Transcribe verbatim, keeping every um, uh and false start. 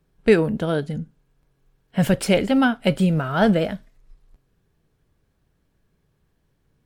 beundrede dem. Han fortalte mig, at de er meget værd.